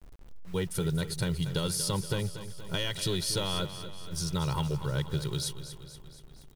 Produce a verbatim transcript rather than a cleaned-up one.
wait for the next time he does something. I actually saw, this is not a humble brag because it was